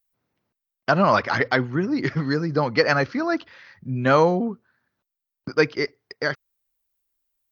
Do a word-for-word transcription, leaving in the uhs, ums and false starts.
I don't know, like, I I really, really don't get and I feel like no like, it